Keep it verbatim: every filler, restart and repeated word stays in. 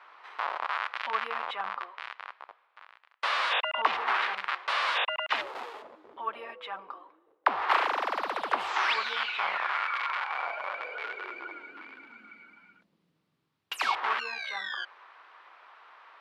Audio Jungle. Audio Jungle. Audio Jungle. Audio Jungle.